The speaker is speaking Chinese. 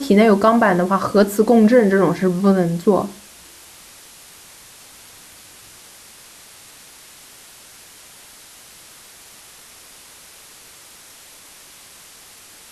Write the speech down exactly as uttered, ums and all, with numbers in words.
体内有钢板的话，核磁共振这种是不能做。